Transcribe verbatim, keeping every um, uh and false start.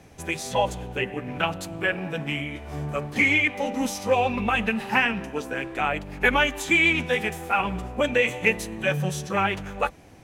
They sought, they would not bend the knee. The people grew strong, mind and hand was their guide. M I T they did found when they hit their full stride. Like